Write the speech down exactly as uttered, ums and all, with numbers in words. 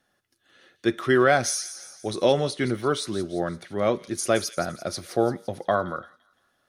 The cuirass was almost universally worn throughout its lifespan as a form of armour.